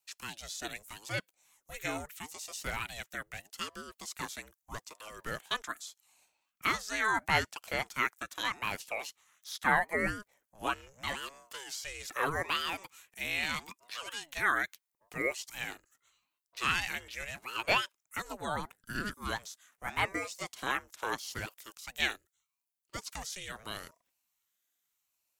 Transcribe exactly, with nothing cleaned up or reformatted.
By just setting things up, we go through the society of their main table discussing what to know about hunters. As they are about to contact the Time Masters, Starboy, one million D C's Ironman, and Judy Garrick burst in. Jay and Judy Rabbit, and the world, all at once, remembers the time toss sale kicks again. Let's go see your man.